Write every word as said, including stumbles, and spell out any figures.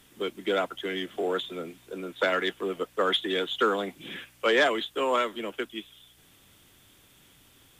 but a good opportunity for us. And then and then Saturday for the varsity at Sterling. But yeah, we still have you know fifty.